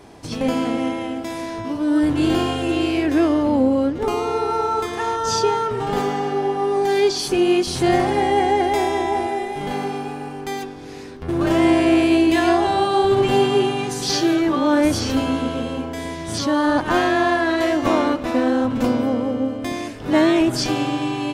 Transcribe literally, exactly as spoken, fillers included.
天无你如露，羡慕溪水，唯有你是我心所爱，我渴慕来亲。